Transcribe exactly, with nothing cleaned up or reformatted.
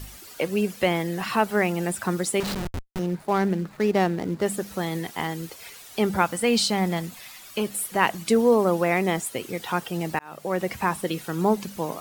we've been hovering in this conversation between form and freedom and discipline and improvisation, and it's that dual awareness that you're talking about, or the capacity for multiple